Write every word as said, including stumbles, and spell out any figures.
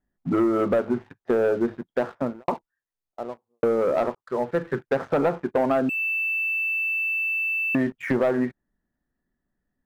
de, bah, de, cette, de cette personne-là, alors, euh, alors qu'en fait, cette personne-là, c'est ton ami. Et tu vas lui